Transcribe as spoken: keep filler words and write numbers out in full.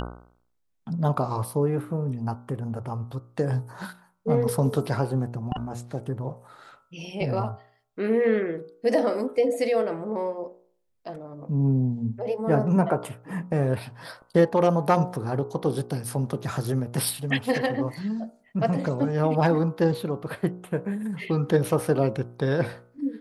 なんか、あ、そういう風になってるんだ、ダンプって、あの、その時初めて思いましたけど、ええは、えうん、普段運転するようなもの、あの、うん。乗りいや、物って、なんかけ、えー軽トラのダンプがあること自体、その時初めて知りましたけど、なんか、私のいや、お前運転しろとか言って、運転させられてて、